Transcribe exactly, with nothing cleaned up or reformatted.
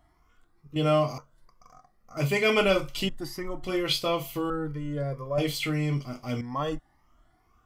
you know, I think I'm gonna keep the single player stuff for the uh, the live stream. I, I might